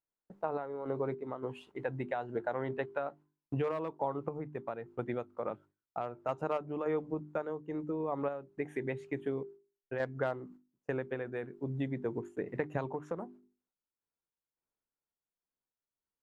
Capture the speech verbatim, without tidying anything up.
তাহলে আমি মনে করি কি মানুষ এটার দিকে আসবে, কারণ এটা একটা জোরালো কণ্ঠ হইতে পারে প্রতিবাদ করার। আর তাছাড়া জুলাই অভ্যুত্থানেও কিন্তু আমরা দেখছি বেশ কিছু র‍্যাপ গান ছেলে পেলেদের উজ্জীবিত করছে, এটা খেয়াল করছো না?